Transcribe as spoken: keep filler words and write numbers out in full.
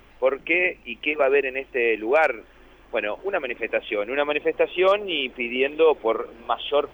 ¿Por qué y qué va a haber en este lugar? Bueno, una manifestación, una manifestación y pidiendo por mayor